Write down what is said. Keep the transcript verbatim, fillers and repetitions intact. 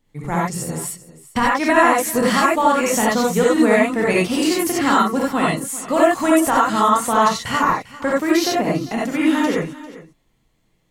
practices. Pack your bags with the high-quality essentials you'll be wearing for vacations to come with Quince. Go to quince dot com slash pack for free shipping and three hundred